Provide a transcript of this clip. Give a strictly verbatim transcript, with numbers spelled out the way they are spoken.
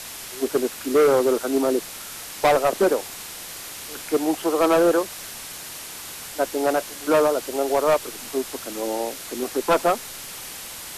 pues el esquileo de los animales valga cero, pues que muchos ganaderos la tengan acumulada, la tengan guardada, porque es un producto que no, que no se pasa,